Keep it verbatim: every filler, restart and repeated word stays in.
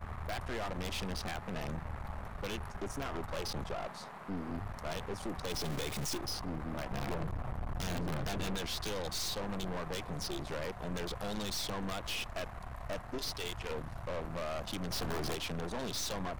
factory automation is happening, but it, it's not replacing jobs, mm-hmm. right? It's replacing vacancies mm-hmm. right now. And, and then there's still so many more vacancies, right? And there's only so much at at this stage of, of uh, human civilization, there's only so much